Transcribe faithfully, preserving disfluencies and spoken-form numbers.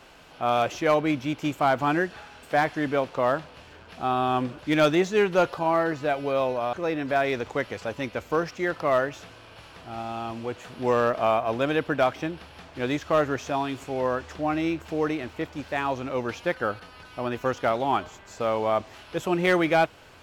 uh, Shelby G T five hundred, factory built car. Um, you know, these are the cars that will uh, escalate in value the quickest. I think the first year cars, um, which were uh, a limited production, you know, these cars were selling for twenty, forty, and fifty thousand over sticker when they first got launched. So uh, this one here we got